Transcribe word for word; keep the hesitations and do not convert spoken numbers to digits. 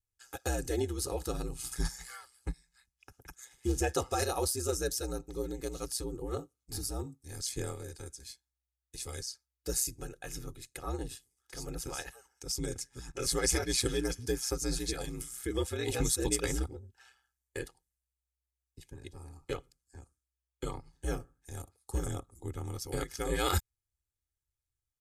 Äh, Danny, du bist auch da, hallo. Ihr seid doch beide aus dieser selbsternannten goldenen Generation, oder? Zusammen? Ja, ist vier Jahre älter als ich. Ich weiß. Das sieht man also wirklich gar nicht. Kann man das, das mal... Das ist nett. Das weiß ich nicht schon, wenn das, das ist tatsächlich ein... Film für den ich muss kurz einhaken. Älter. Ich bin älter, ja. Ja. Ja. Ja. Ja. Ja. Cool. Ja. Gut, haben wir das auch ja. geklärt. Ja.